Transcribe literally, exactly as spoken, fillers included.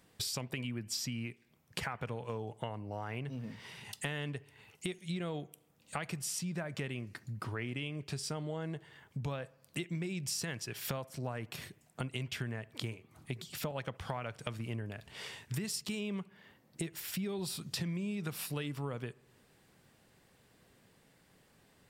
something you would see capital O online. Mm-hmm. And it, you know, I could see that getting grating to someone, but it made sense. It felt like an internet game. It felt like a product of the internet. This game, it feels, to me, the flavor of it